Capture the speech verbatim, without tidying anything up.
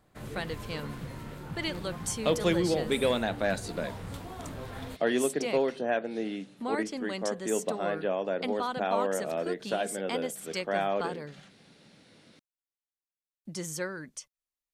in front of him, but it looked too Hopefully delicious. We won't be going that fast today. Are you looking stick. forward to having the forty-three car field behind y'all, that horsepower, uh, the excitement of the, the crowd? And dessert.